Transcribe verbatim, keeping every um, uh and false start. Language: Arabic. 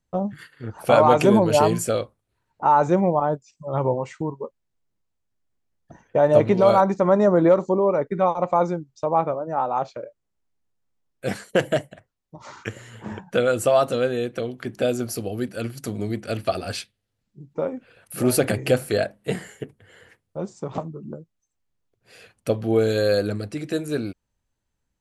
اه. في او اماكن اعزمهم يا المشاهير عم، سوا. اعزمهم عادي وانا هبقى مشهور بقى. يعني طب اكيد لو انا و... عندي ثمانية مليار فولور اكيد هعرف اعزم سبعة ثمانية على العشاء يعني. تمام، سبعة تمانية، انت ممكن تعزم سبعمية ألف تمنمية ألف على العشاء. طيب فلوسك يعني. هتكفي يعني. بس الحمد لله. طب ولما تيجي تنزل